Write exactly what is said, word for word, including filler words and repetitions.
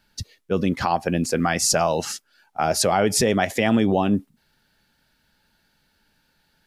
building confidence in myself. Uh, so I would say my family won.